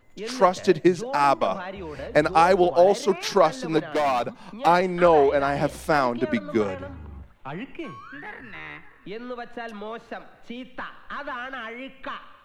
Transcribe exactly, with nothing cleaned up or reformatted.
trusted his Abba, and I will also trust in the God I know and I have found to be good.